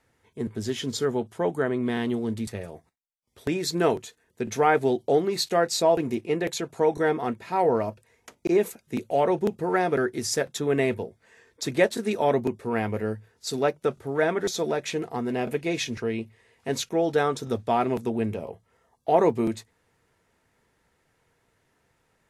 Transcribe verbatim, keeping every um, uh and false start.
in the Position Servo Programming Manual in detail. Please note, the drive will only start solving the indexer program on PowerUp if the AutoBoot parameter is set to enable. To get to the AutoBoot parameter, select the parameter selection on the navigation tree and scroll down to the bottom of the window. AutoBoot